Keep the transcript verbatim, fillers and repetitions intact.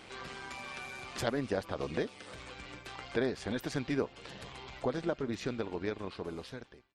¿Saben ya hasta dónde? Tres. En este sentido, ¿cuál es la previsión del Gobierno sobre los ERTE?